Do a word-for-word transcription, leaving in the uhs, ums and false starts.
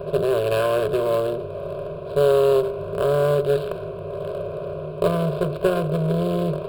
I do an hour of doing. So, uh, just uh, subscribe to me.